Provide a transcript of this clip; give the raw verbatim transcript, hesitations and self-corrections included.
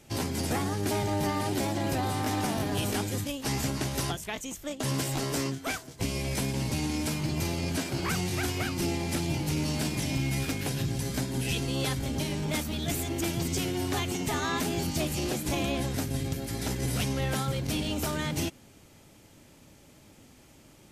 Round and around and around. He stomps his knees or scratches his fleas. In the afternoon as we listen to his tune, like a dog is chasing his tail. When we're all in meetings or at